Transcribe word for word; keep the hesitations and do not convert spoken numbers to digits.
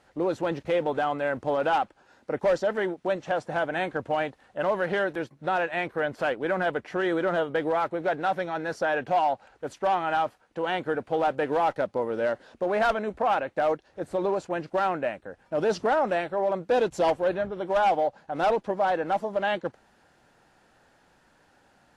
Lewis winch cable down there and pull it up. But of course, every winch has to have an anchor point, and over here, there's not an anchor in sight. We don't have a tree, we don't have a big rock, we've got nothing on this side at all that's strong enough to anchor to pull that big rock up over there. But we have a new product out. It's the Lewis winch ground anchor. Now this ground anchor will embed itself right into the gravel, and that'll provide enough of an anchor